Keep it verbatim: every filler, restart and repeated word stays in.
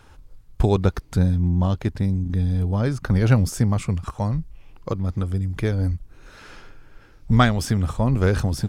פרודקט מרקטינג ווייז, כנראה שהם עושים משהו נכון, עוד מעט נבין עם קרן מה הם עושים נכון ואיך הם עושים